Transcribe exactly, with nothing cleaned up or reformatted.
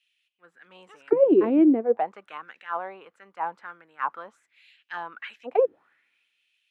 was amazing. That's great. I had never been to Gamut Gallery. It's in downtown Minneapolis. Um, I think I